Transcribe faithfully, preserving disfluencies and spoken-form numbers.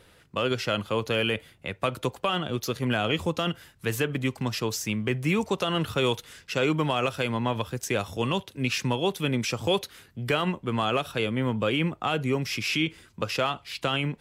ברגע שההנחיות האלה פג תוקפן, היו צריכים להאריך אותן, וזה בדיוק מה שעושים. בדיוק אותן הנחיות שהיו במהלך היממה וחצי האחרונות, נשמרות ונמשכות גם במהלך הימים הבאים, עד יום שישי בשעה שתיים